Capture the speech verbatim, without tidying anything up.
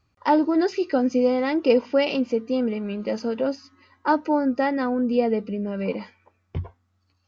Algunos que consideran que fue en septiembre, mientras otros apuntan a un día de primavera.